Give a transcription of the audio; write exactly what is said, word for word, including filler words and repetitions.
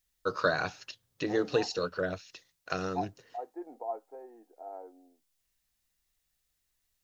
StarCraft. Did you ever play StarCraft? Um, I, I didn't, but I played um,